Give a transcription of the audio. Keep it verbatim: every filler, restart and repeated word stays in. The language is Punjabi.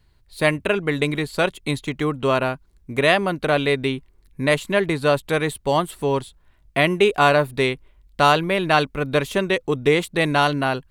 ਸੈਂਟਰਲ ਬਿਲਡਿੰਗ ਰਿਸਰਚ ਇੰਸਟੀਟਿਊਟ ਦੁਆਰਾ ਗ੍ਰਹਿ ਮੰਤਰਾਲੇ ਦੀ national disaster response force N D R F ਦੇ ਤਾਲਮੇਲ ਨਾਲ ਪ੍ਰਦਰਸ਼ਨ ਦੇ ਉਦੇਸ਼ ਦੇ ਨਾਲ ਨਾਲ